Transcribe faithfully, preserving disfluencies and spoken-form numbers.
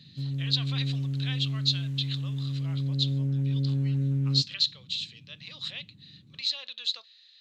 Er is aan vijfhonderd bedrijfsartsen en psychologen gevraagd wat ze van de wildgroei aan stresscoaches vinden. En heel gek, maar die zeiden dus dat...